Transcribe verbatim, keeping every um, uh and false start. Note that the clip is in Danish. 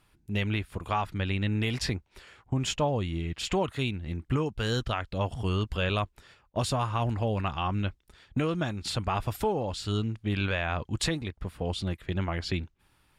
nemlig fotograf Malene Nelting. Hun står i et stort grin, en blå badedragt og røde briller, og så har hun hår under armene. Noget man som bare for få år siden ville være utænkeligt på forsiden af Kvindemagasin.